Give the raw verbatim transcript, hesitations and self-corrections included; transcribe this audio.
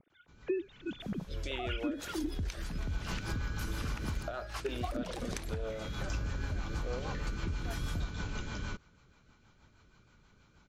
Speed work. At the end of the